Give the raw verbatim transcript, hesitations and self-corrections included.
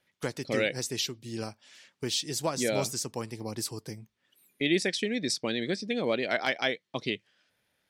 gratitude Correct. as they should be, lah, which is what's yeah. most disappointing about this whole thing. It is extremely disappointing because you think about it, I, I, I okay,